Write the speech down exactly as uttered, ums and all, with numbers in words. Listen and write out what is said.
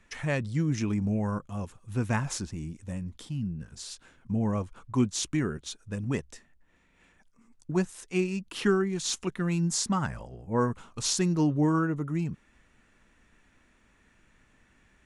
had usually more of vivacity than keenness, more of good spirits than wit. With a curious flickering smile or a single word of agreement.